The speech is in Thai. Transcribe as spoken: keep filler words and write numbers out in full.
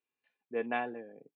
เดือนหน้าเลย